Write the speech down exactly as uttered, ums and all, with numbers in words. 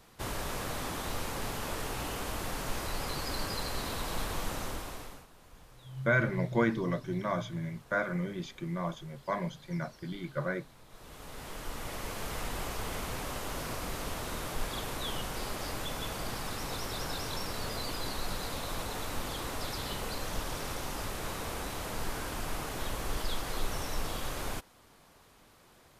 Pärnu-Koidula gümnaasiumi ning Pärnu ühisgümnaasiumi panust hinnati liiga väikeseks.